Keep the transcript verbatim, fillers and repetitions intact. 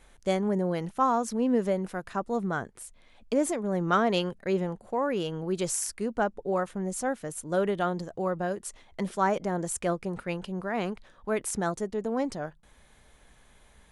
Then when the wind falls, we move in for a couple of months. It isn't really mining or even quarrying. We just scoop up ore from the surface, load it onto the ore boats, and fly it down to Skilk and Crink and Grank, where it's smelted through the winter.